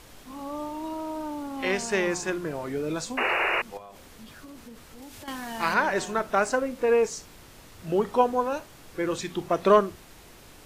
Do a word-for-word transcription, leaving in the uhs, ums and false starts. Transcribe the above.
Oh. Ese es el meollo del asunto. Wow. Hijos de puta. Ajá, es una tasa de interés muy cómoda, pero si tu patrón